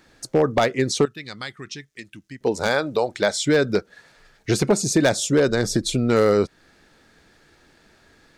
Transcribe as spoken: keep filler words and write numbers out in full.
Passport by inserting a microchip into people's hands. Donc, la Suède, je ne sais pas si c'est la Suède, hein, c'est une... Euh,